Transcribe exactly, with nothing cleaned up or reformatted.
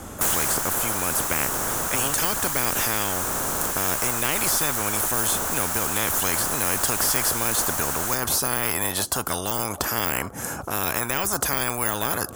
like a few months back, and he talked about how uh, in ninety-seven when he first, you know, built Netflix, you know, it took six months to build a website, and it just took a long time. Uh, and that was a time where a lot of